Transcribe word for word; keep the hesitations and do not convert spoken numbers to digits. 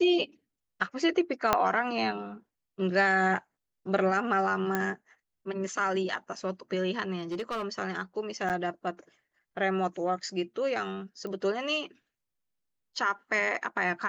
sih aku sih tipikal orang yang nggak berlama-lama menyesali atas suatu pilihan ya. Jadi kalau misalnya aku misalnya dapat remote works gitu yang sebetulnya nih capek apa ya